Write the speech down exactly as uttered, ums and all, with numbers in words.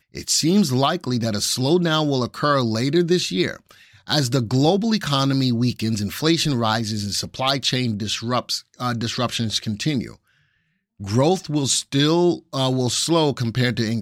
It seems likely that a slowdown will occur later this year. As the global economy weakens, inflation rises, and supply chain disrupts uh, disruptions continue. Growth will still uh, will slow compared to